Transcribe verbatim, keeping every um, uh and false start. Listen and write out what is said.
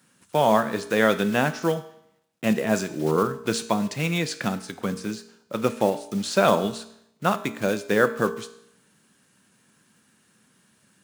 far as they are the natural and, as it were, the spontaneous consequences of the faults themselves, not because they are purposed